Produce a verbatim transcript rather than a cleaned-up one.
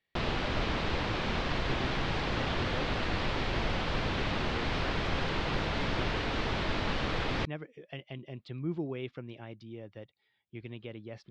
Never and, and and to move away from the idea that you're going to get a yes